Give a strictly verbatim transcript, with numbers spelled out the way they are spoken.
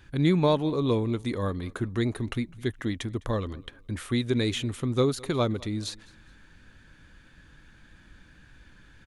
A new model alone of the army could bring complete victory to the Parliament and free the nation from those calamities